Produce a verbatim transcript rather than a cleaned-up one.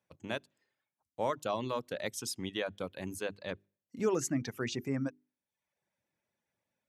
dot net or download the access media dot n z app. You're listening to Fresh F M.